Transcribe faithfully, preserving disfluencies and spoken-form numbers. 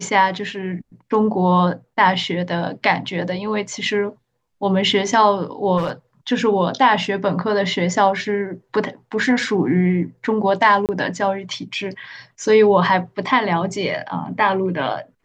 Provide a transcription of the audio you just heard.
下就是中国大学的感觉的，因为其实我们学校，我就是我大学本科的学校是不太不是属于中国大陆的教育体制，所以我还不太了解啊、呃、大陆的